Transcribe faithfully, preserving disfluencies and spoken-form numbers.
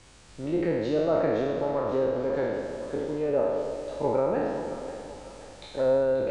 ملي كتجي يلاه كتجي البومبارديات ولا كتكون هي هذا تبروغرامي